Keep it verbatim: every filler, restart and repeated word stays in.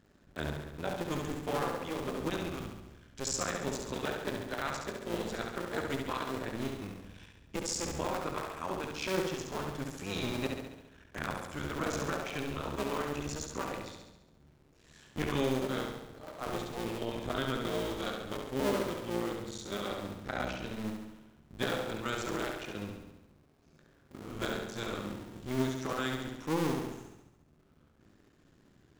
And left to go too far afield, but when the disciples collected basketfuls after everybody had eaten, it's symbolic about how the church is going to feed out through the resurrection of the Lord Jesus Christ. You know, uh, I was told a long time ago that before the Lord's um, passion, death, and resurrection, that um, he was trying to prove